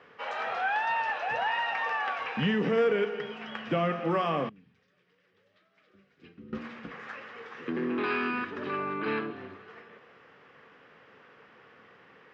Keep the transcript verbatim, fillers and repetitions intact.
You heard it, don't run.